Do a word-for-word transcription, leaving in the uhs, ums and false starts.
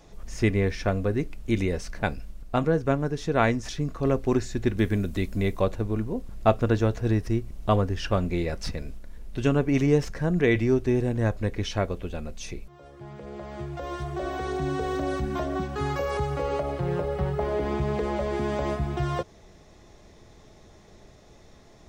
Senior সাংবাদিক ইলিয়াস খান। আমরা আজ বাংলাদেশের আইন শৃঙ্খলা পরিস্থিতির বিভিন্ন দিক নিয়ে কথা বলবো। আপনারা যথারীতি আমাদের সঙ্গেই আছেন। তো জনাব ইলিয়াস খান, রেডিও তেহরানে আপনাকে স্বাগত জানাচ্ছি।